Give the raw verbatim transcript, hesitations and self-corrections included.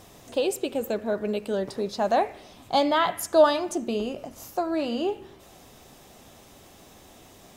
case because they're perpendicular to each other, and that's going to be three